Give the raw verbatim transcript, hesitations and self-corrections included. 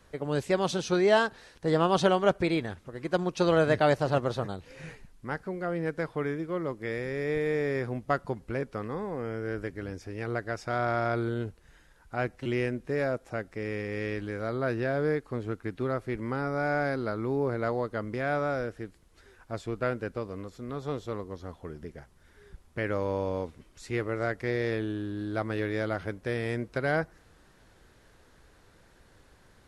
Que como decíamos en su día, te llamamos el hombre aspirina, porque quitan muchos dolores de cabezas al personal. Más que un gabinete jurídico, lo que es un pack completo, ¿no? Desde que le enseñas la casa al, al cliente hasta que le das las llaves con su escritura firmada, la luz, el agua cambiada, es decir, absolutamente todo. No, no son solo cosas jurídicas. Pero sí es verdad que el, la mayoría de la gente entra